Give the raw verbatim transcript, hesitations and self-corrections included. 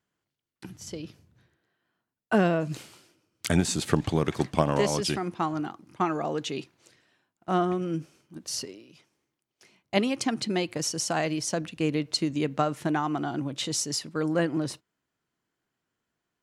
let's see. Uh, and this is from Political Ponerology. This is from Ponerology. Um, let's see. Any attempt to make a society subjugated to the above phenomenon, which is this relentless